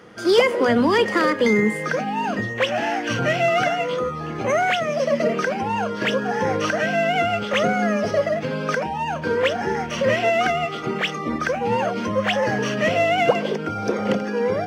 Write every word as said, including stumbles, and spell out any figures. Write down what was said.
Here for more toppings.